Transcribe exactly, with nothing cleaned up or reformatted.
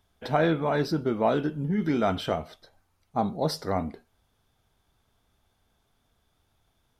teilweise bewaldeten Hügellandschaft am Ostrand.